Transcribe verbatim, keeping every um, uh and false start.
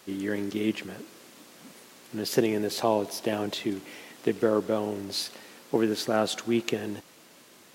your engagement. And sitting in this hall, it's down to the bare bones over this last weekend.